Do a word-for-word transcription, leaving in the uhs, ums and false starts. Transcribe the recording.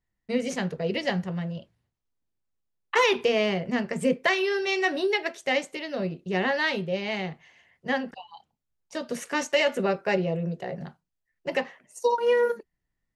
ミュージシャンとかいるじゃん、たまに。あえて、なんか絶対有名なみんなが期待してるのをやらないで、なんかちょっと透かしたやつばっかりやるみたいな。なんかそういう